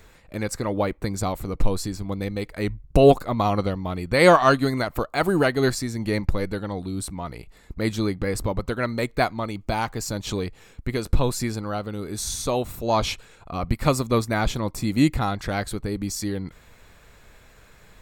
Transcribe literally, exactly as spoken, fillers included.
and it's going to wipe things out for the postseason when they make a bulk amount of their money. They are arguing that for every regular season game played, they're going to lose money, Major League Baseball, but they're going to make that money back essentially because postseason revenue is so flush uh, because of those national T V contracts with A B C and